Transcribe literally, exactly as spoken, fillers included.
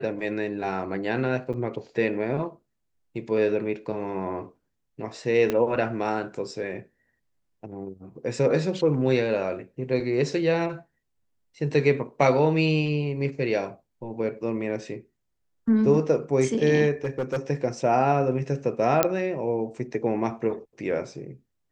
también en la mañana, después me acosté de nuevo y pude dormir como, no sé, dos horas más, entonces ah, eso, eso fue muy agradable. Yo creo que eso ya siento que pa- pagó mi, mi feriado, como poder dormir así. ¿Tú Mm, te, pudiste, sí. te despertaste cansada, dormiste hasta tarde o fuiste como más productiva así?